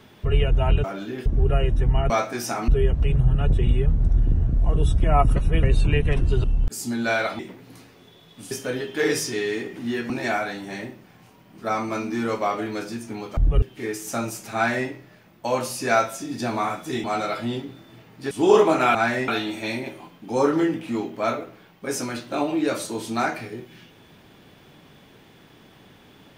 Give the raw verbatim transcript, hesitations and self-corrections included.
बड़ी अदालत पूरा एतमाद बातें सामने तो यकीन होना चाहिए और उसके आखिर में फैसले का इंतजार। बिस्मिल्लाह इस तरीके से ये बने आ रही हैं राम मंदिर और बाबरी मस्जिद के मुताबिक के संस्थाएं और सियासी जमातें मान रहीम जो जोर बना रही हैं गवर्नमेंट के ऊपर, मैं समझता हूँ ये अफसोसनाक है।